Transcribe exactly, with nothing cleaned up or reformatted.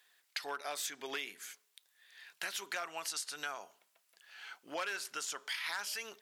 toward us who believe. That's what God wants us to know. What is the surpassing